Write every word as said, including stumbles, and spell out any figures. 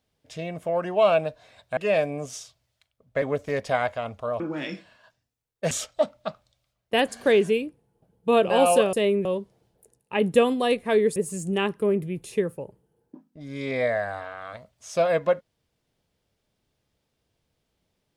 nineteen forty-one begins with the attack on Pearl. No way. That's crazy. But now, also saying, though, I don't like how you're this is not going to be cheerful. Yeah. So, but